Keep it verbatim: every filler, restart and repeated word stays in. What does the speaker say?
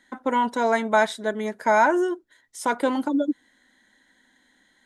pronta lá embaixo da minha casa, só que eu nunca